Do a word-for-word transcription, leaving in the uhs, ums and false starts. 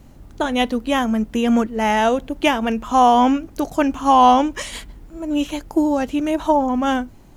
ตอนนี้ทุกอย่างมันเตรียมหมดแล้วทุกอย่างมันพร้อมทุกคนพร้อมมันมีแค่กลัวที่ไม่พร้อมอะ